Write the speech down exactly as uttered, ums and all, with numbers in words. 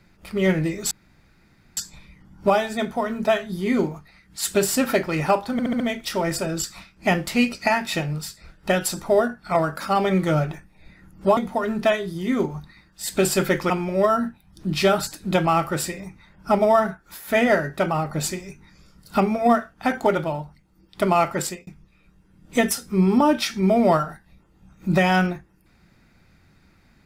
communities. Why is it important that you specifically help to make choices and take actions that support our common good? Why is it important that you specifically a more just democracy, a more fair democracy, a more equitable democracy? It's much more than